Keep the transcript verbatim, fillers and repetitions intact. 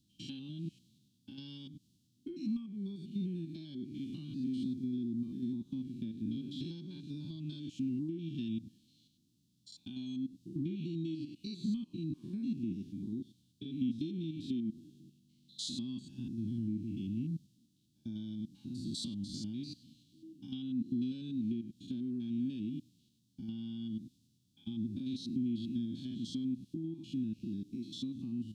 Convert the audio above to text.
Reading. Um, reading is it's not incredibly difficult, but you do need to start at the very beginning, uh, as the song says, and learn with do-re-mi, um, and the basic music notation. Unfortunately, it's sometimes